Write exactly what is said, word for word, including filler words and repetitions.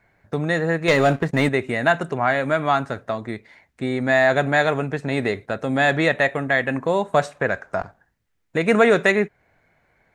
तुमने जैसे कि वन पीस नहीं देखी है ना, तो तुम्हारे मैं मान सकता हूँ कि कि मैं अगर मैं अगर वन पीस नहीं देखता तो मैं भी अटैक ऑन टाइटन को फर्स्ट पे रखता। लेकिन वही होता है कि